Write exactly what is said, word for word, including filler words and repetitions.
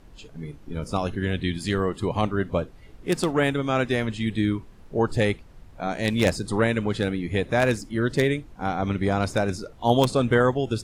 I mean, you know, it's not like you're going to do zero to one hundred, but it's a random amount of damage you do or take. Uh, and yes, it's random which enemy you hit. That is irritating. Uh, I'm going to be honest. That is almost unbearable. This